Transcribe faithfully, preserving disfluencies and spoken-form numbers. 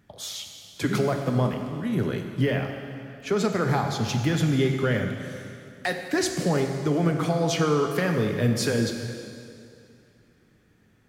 to collect the money. Really? Yeah. Shows up at her house, and she gives him the eight grand. At this point, the woman calls her family and says,